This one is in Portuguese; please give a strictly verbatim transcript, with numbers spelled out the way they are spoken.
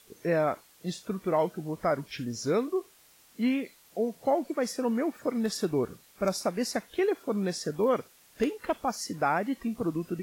é, estrutural que eu vou estar utilizando e ou qual que vai ser o meu fornecedor, para saber se aquele fornecedor tem capacidade, tem produto de